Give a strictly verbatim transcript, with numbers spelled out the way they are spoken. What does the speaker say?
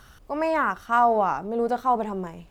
ก็ไม่อยากเข้าอ่ะไม่รู้จะเข้าไปทำไม